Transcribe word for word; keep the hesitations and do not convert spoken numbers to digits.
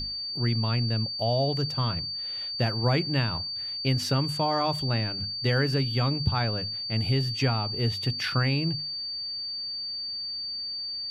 Remind them all the time that right now, in some far-off land, there is a young pilot, and his job is to train